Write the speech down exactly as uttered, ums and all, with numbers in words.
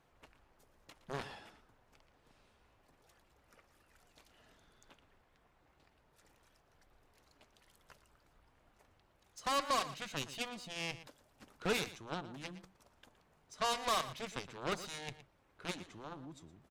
沧浪之水清兮，可以濯吾缨；沧浪之水浊兮，可以濯吾足。